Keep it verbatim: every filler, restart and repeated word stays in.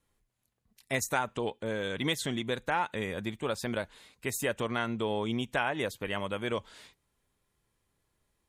è stato eh, rimesso in libertà, eh, addirittura sembra che stia tornando in Italia, speriamo davvero